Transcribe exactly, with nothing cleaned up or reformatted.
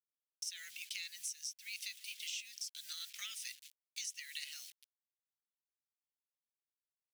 Sarah Buchanan says three fifty Deschutes, a nonprofit, is there to help.